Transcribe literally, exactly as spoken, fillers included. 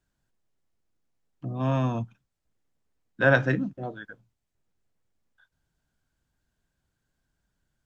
اه لا لا تقريبا في حاجة.